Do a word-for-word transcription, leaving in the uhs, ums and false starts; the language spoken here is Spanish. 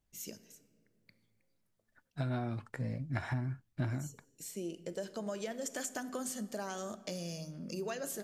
decisiones. Ah, ok. Ajá, ajá. Sí, entonces como ya no estás tan concentrado en, igual vas a